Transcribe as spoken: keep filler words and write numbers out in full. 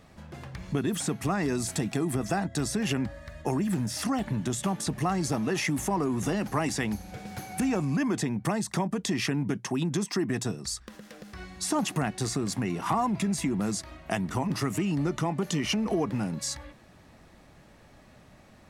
But if suppliers take over that decision, or even threaten to stop supplies unless you follow their pricing, they are limiting price competition between distributors. Such practices may harm consumers and contravene the competition ordinance.